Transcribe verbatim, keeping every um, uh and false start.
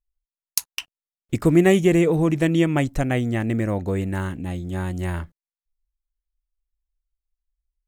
ikũmi na igĩrĩ ũhũrithanie maita na inya nĩ mĩrongo ĩna na inyanya.